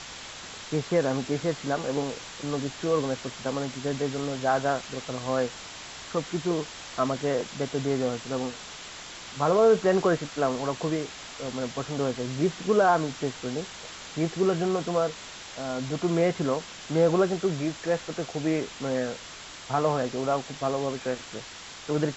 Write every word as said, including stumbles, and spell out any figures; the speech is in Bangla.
ক্যাশিয়ার, আমি ক্যাশিয়ার ছিলাম এবং অন্য কিছু অর্গানাইজ করছি, তার মানে টিচারদের জন্য যা যা দরকার হয় সবকিছু আমাকে দায়িত্ব দিয়ে দেওয়া হয়েছিল এবং ভালোভাবে প্ল্যান করেছিলাম। ওরা খুবই আহ, মানে পছন্দ হয়েছে। গিফট গুলা আমি চেঞ্জ করিনি। গিফট গুলোর জন্য তোমার আহ, দুটো মেয়ে ছিল, মেয়েগুলো কিন্তু গিফট চয়েস করতে খুবই মানে ভালো হয় আর কি, ওরাও খুব ভালোভাবে চয়েস করে। তো ওদের